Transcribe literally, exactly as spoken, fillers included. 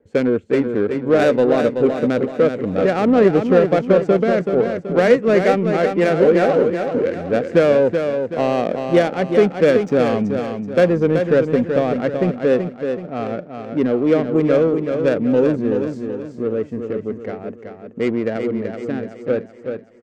center stage here, I have a lot of post-traumatic stress from that. Yeah, I'm not even sure if I felt so bad for it, right? Like, I'm, I, you know, who knows? So, uh, yeah, I think that um, that is an interesting thought. I think that, uh, you know, we all, we know that Moses' relationship with God, maybe that would make sense, but